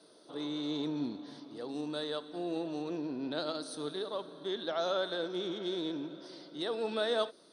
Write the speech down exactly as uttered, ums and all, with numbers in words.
يوم يقوم الناس لرب العالمين يوم يقوم